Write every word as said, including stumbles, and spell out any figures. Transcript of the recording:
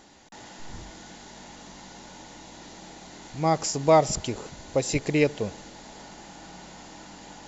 макс барских по секрету